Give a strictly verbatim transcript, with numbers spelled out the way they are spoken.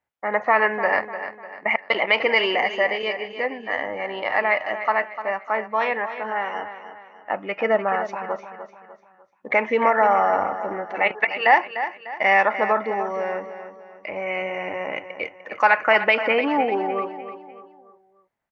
انا فعلا بحب الاماكن الاثريه جدا. يعني قلعه قلعة قايتباي انا رحتها قبل كده مع صاحبتي. وكان في مره كنا طالعين رحله، آه، رحنا برضو آه، قلعه قايتباي تاني.